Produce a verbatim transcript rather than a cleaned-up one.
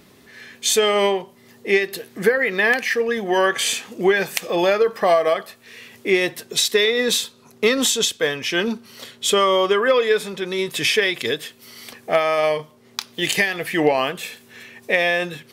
So it very naturally works with a leather product. It stays in suspension, so there really isn't a need to shake it. Uh, you can if you want. And